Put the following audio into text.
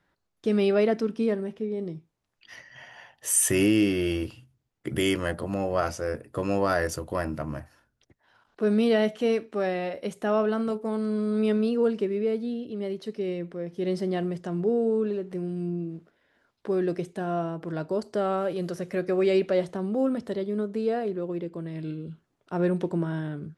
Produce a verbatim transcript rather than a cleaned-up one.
que me iba a ir a Turquía el mes que viene. Sí, dime, ¿cómo va a ser, cómo va eso? Cuéntame. Pues mira, es que pues estaba hablando con mi amigo, el que vive allí, y me ha dicho que pues quiere enseñarme Estambul, de un pueblo que está por la costa, y entonces creo que voy a ir para allá a Estambul, me estaré allí unos días y luego iré con él a ver un poco más.